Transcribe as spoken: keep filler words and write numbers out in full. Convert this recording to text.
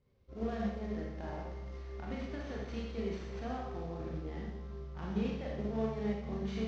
Ulehněte tak, abyste se cítili zcela pohodlně a mějte uvolněné končetiny.